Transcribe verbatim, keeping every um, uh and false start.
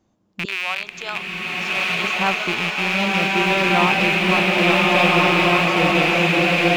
The volunteer service helped to implement material law enforcement alongside regular service.